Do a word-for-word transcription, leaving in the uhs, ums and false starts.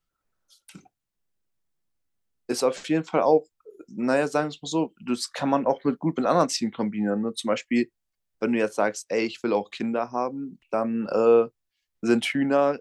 ist auf jeden Fall auch, naja, sagen wir es mal so, das kann man auch mit, gut mit anderen Zielen kombinieren. Ne? Zum Beispiel, wenn du jetzt sagst, ey, ich will auch Kinder haben, dann äh, sind Hühner